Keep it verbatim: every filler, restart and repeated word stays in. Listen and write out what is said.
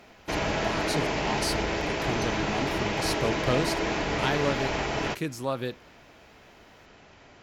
box of awesome that comes every month from Bespoke Post. I love it. The kids love it.